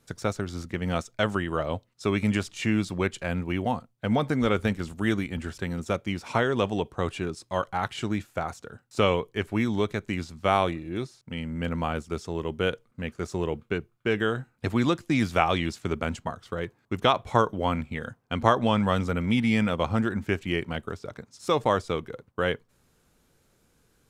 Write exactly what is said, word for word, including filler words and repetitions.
successors is giving us every row, so we can just choose which end we want. And one thing that I think is really interesting is that these higher level approaches are actually faster. So if we look at these values, let me minimize this a little bit, make this a little bit bigger. If we look at these values for the benchmarks, right, we've got part one here, and part one runs in a median of one hundred fifty-eight microseconds. So far, so good, right?